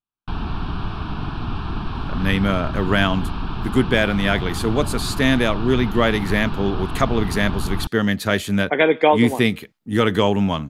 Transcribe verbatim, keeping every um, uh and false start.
NEMA around the good, bad and the ugly. So what's a standout, really great example or a couple of examples of experimentation that I got a golden you one. think you got a golden one?